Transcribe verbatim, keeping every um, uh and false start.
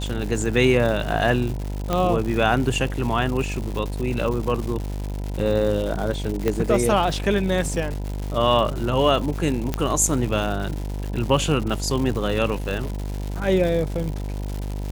عشان الجاذبية اقل، اه وبيبقى عنده شكل معين، وشه بيبقى طويل قوي برضو آه علشان بتأثر الجاذبية. على اشكال الناس يعني. اه اللي هو ممكن ممكن اصلا يبقى البشر نفسهم يتغيروا، فاهم؟ ايوه ايوه فهمت.